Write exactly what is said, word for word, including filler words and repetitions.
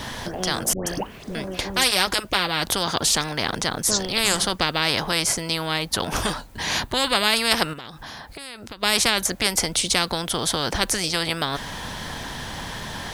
这样子，嗯，那也要跟爸爸做好商量，这样子，因为有时候爸爸也会是另外一种，不过爸爸因为很忙，因为爸爸一下子变成居家工作的时候，他自己就已经忙。